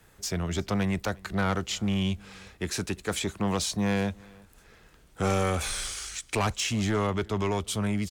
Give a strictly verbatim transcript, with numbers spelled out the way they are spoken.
No, že to není tak náročný, jak se teďka všechno vlastně uh, tlačí, že jo, aby to bylo co nejvíc